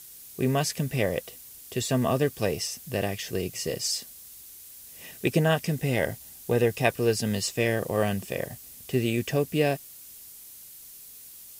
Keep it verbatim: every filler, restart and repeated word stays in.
we must compare it to some other place that actually exists. We cannot compare whether capitalism is fair or unfair to the utopia